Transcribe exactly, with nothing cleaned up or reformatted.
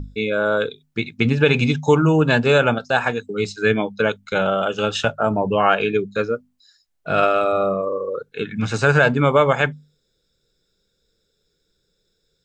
ب- بالنسبه للجديد كله نادرا لما تلاقي حاجه كويسه زي ما قلت لك، آه، اشغال شقه، موضوع عائلي وكذا. آه، المسلسلات القديمه بقى بحب.